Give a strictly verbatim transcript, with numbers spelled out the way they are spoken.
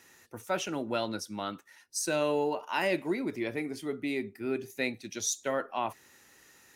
Professional Wellness Month. So I agree with you. I think this would be a good thing to just start off